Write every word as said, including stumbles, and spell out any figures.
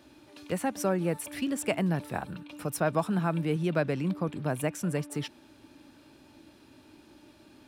Deshalb soll jetzt vieles geändert werden. Vor zwei Wochen haben wir hier bei Berlin Code über sechsundsechzig